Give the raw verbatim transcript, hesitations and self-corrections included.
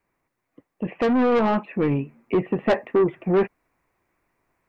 The femoral artery is susceptible to peripheral